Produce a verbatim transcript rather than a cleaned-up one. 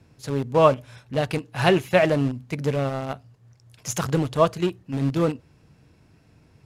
تسوي بول، لكن هل فعلا تقدر تستخدمه توتلي من دون